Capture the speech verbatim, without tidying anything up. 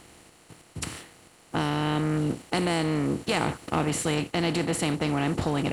Um, and then, yeah, obviously, and I do the same thing when I'm pulling it